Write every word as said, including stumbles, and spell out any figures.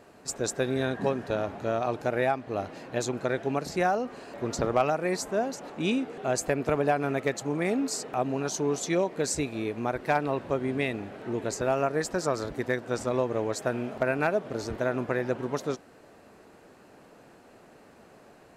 Es tenia en compte que el carrer Ample és un carrer comercial, conservar les restes i estem treballant en aquests moments amb una solució que sigui marcant el paviment el que seran les restes. Els arquitectes de l'obra ho estan preparant ara, presentaran un parell de propostes.